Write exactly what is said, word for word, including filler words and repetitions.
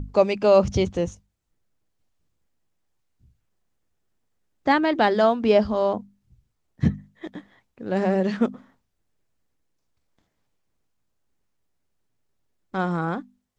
Cómicos chistes. Dame el balón, viejo. Claro. Ajá.